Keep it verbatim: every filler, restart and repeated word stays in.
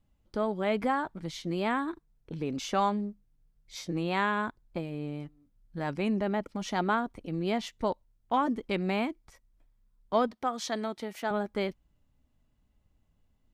אותו רגע ושנייה לנשום, שנייה אה, להבין באמת, כמו שאמרת, אם יש פה עוד אמת, עוד פרשנות שאפשר לתת,